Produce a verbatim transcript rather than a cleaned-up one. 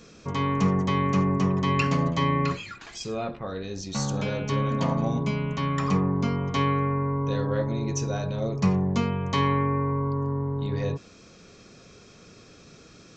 So that part is you start out doing normal. There, right when you get to that note, you hit